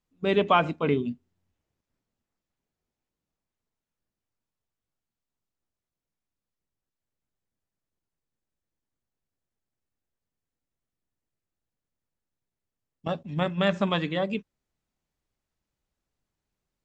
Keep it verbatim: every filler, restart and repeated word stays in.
मेरे पास ही पड़ी हुई। मैं मैं मैं समझ गया कि